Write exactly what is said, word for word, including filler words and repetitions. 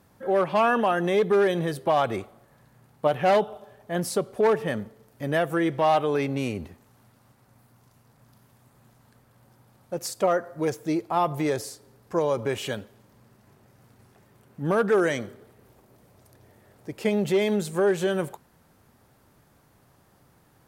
or harm our neighbor in his body, but help and support him in every bodily need. Let's start with the obvious prohibition. Murdering. The King James Version of